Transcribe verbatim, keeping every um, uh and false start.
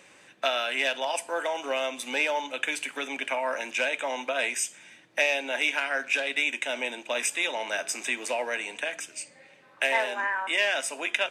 Uh, he had Lossberg on drums, me on acoustic rhythm guitar, and Jake on bass. And uh, he hired J D to come in and play steel on that since he was already in Texas. And, oh, wow. Yeah, so we cut